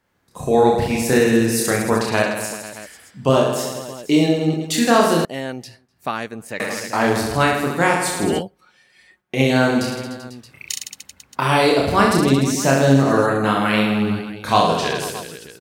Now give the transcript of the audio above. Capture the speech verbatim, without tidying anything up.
choral pieces, string quartets. But in two thousand five and six, I was applying for grad school, and I applied to maybe seven or nine colleges.